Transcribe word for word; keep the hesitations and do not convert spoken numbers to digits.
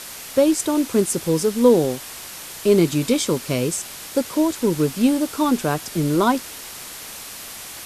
based on principles of law. In a judicial case, the court will review the contract in light